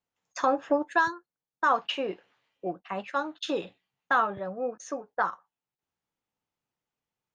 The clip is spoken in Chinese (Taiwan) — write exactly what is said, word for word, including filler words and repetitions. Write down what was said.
从服装、道具、舞台装置到人物塑造